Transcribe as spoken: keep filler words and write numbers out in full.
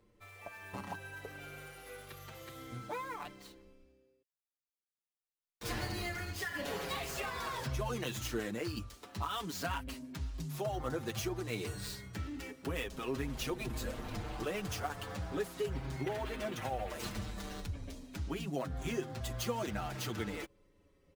Joiners trainee, I'm Zach, foreman of the Chuggineers. We're building Chuggington, lane track, lifting, loading and hauling. We want you to join our Chuggineers.